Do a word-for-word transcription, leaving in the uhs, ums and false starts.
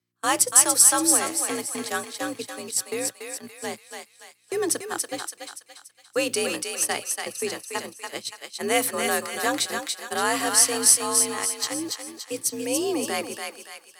hides itself somewhere in the conjunction between spirit and flesh. Humans are not flesh. We demons say that we don't have any flesh, and therefore no conjunction. But I have seen soul in action. It's mean, baby.